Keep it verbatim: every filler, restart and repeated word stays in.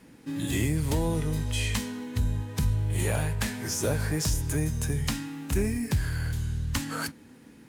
Ліворуч, як захистити тих,